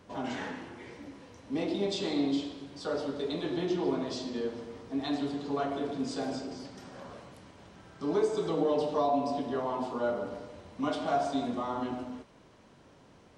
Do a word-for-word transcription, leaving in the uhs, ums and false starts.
country. Making a change starts with the individual initiative and ends with a collective consensus. The list of the world's problems could go on forever, much past the environment,